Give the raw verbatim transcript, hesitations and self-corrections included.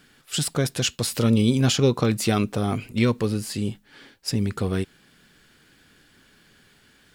Wszystko jest też po stronie i naszego koalicjanta, i opozycji sejmikowej.